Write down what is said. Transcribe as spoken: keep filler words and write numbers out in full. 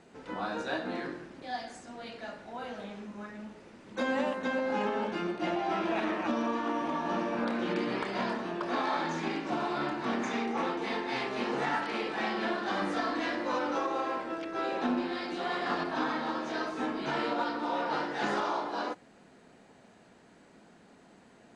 Why is that, dear? He likes to wake up oily in the morning.